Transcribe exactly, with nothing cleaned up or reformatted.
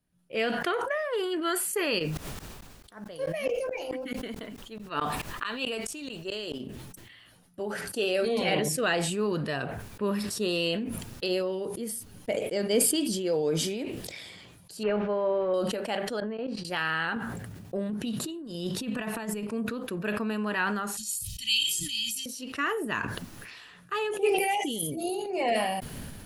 Eu tô bem, e você? Tá bem, né? Também, também. Que bom. Amiga, te liguei porque eu quero Hum, sua ajuda, porque eu, es- eu decidi hoje que eu vou, que eu quero planejar um piquenique para fazer com o Tutu para comemorar nossos três meses de casado. Aí eu que queria assim, gracinha!